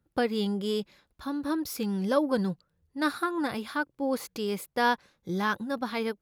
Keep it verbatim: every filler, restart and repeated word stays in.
ꯄꯔꯦꯡꯒꯤ ꯐꯝꯐꯝꯁꯤꯡ ꯂꯧꯒꯅꯨ꯫ ꯅꯍꯥꯛꯅ ꯑꯩꯍꯥꯛꯄꯨ ꯁ꯭ꯇꯦꯖꯗ ꯂꯥꯛꯅꯕ ꯍꯥꯏꯔꯛ